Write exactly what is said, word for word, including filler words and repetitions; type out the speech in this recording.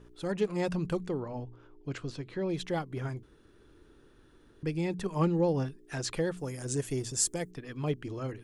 Sergeant Latham took the roll, which was securely strapped behind, began to unroll it as carefully as if he suspected it might be loaded.